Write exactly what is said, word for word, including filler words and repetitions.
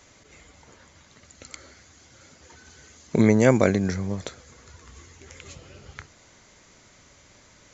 у меня болит живот